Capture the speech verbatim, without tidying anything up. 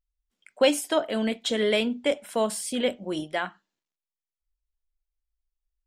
Questo è un eccellente fossile guida.